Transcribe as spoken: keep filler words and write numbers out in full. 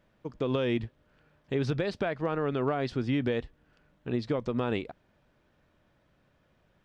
took the lead. He was the best back runner in the race with You Bet, and he's got the money.